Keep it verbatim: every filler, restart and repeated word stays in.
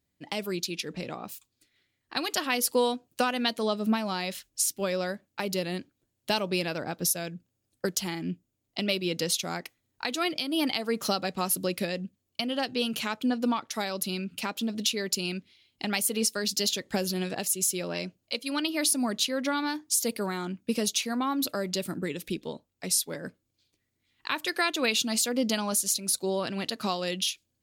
Every teacher paid off. I went to high school, thought I met the love of my life. Spoiler, I didn't. That'll be another episode. Or ten. And maybe a diss track. I joined any and every club I possibly could. Ended up being captain of the mock trial team, captain of the cheer team, and my city's first district president of F C C L A. If you want to hear some more cheer drama, stick around, because cheer moms are a different breed of people, I swear. After graduation, I started dental assisting school and went to college.